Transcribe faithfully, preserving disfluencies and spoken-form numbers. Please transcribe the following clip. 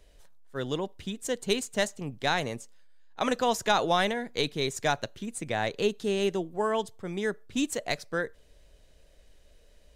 For a little pizza taste testing guidance, I'm going to call Scott Weiner, aka Scott the Pizza Guy, aka the world's premier pizza expert.